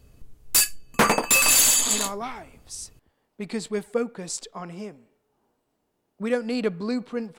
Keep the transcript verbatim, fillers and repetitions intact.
in our lives because we're focused on Him. We don't need a blueprint